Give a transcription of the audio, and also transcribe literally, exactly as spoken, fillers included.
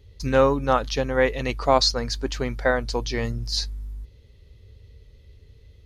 No not generate any crosslinks between parental genes.